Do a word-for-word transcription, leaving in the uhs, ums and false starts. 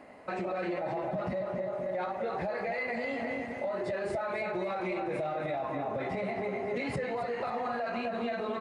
चुका ये मोहब्बत है कि आप लोग घर गए नहीं और जलसा में दुआ के इंतजार में आप लोग बैठे हैं। दिल से दुआ देता हूँ अल्लाह दीन दुनिया दोनों